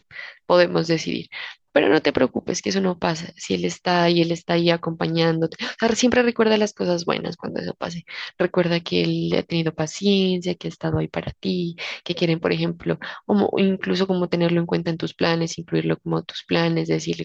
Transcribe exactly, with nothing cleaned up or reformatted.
podemos decidir. Pero no te preocupes, que eso no pasa. Si él está ahí, él está ahí acompañándote. O sea, siempre recuerda las cosas buenas cuando eso pase. Recuerda que él ha tenido paciencia, que ha estado ahí para ti, que quieren, por ejemplo, como, incluso como tenerlo en cuenta en tus planes, incluirlo como tus planes, decirle